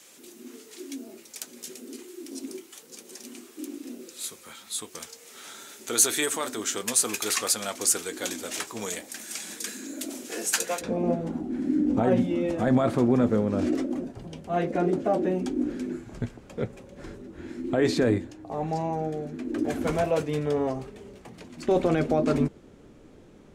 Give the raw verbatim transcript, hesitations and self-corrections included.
Super, super. Trebuie să fie foarte ușor, nu să lucrezi cu asemenea păsări de calitate. Cum e? Este dacă ai, ai, ai marfă bună pe mână. Ai calitate. Aici ce ai? Am uh, o femelă din... Uh, tot o nepoată din...